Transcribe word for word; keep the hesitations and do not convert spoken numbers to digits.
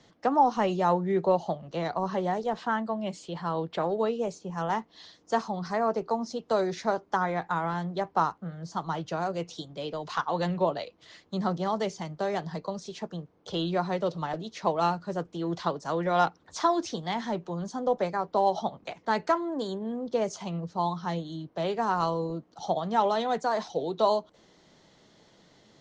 咁我係有遇過熊嘅，我係有一日返工嘅時候，早會嘅時候咧，隻熊喺我哋公司對出大約 around 一百五十米左右嘅田地度跑緊過嚟，然後見我哋成堆人喺公司出邊企咗喺度，同埋有啲嘈啦，佢就掉頭走咗啦。秋田咧係本身都比較多熊嘅，但係今年嘅情況係比較罕有啦，因為真係好多。